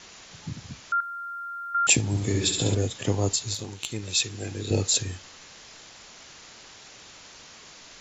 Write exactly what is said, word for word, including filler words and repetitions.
Почему перестали открываться замки на сигнализации?